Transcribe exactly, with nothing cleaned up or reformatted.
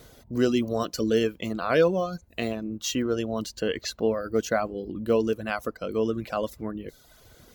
really want to live in Iowa, and she really wants to explore, go travel, go live in Africa, go live in California.